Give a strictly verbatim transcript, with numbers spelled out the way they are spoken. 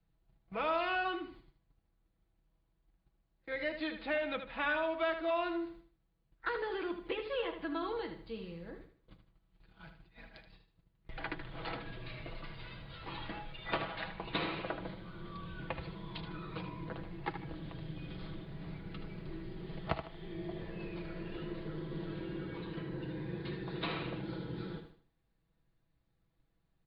Mom? Can I get you to turn the power back on? I'm a little busy at the moment, dear. God damn it.